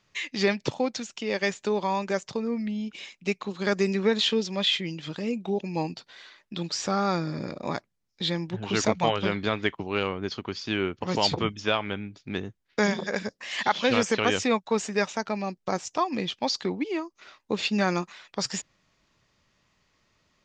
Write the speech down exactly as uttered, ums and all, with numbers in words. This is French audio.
J'aime trop tout ce qui est restaurant, gastronomie, découvrir des nouvelles choses. Moi, je suis une vraie gourmande. Donc ça, euh, ouais, j'aime beaucoup Je ça. Bon, comprends, après, j'aime bien découvrir euh, des trucs aussi, euh, ouais, parfois un tu- peu bizarres même, mais je après, je ne reste sais pas curieux. si on considère ça comme un passe-temps, mais je pense que oui, hein, au final, hein, parce que